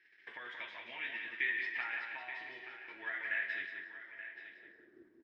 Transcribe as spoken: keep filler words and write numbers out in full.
first, because I wanted it to fit as tight as possible, but where I would actually